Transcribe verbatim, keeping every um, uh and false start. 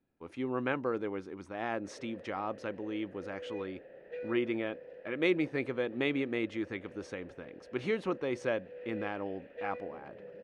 If you remember, there was it was that, and Steve Jobs, I believe, was actually reading it, and it made me think of it. Maybe it made you think of the same things. But here's what they said in that old Apple ad.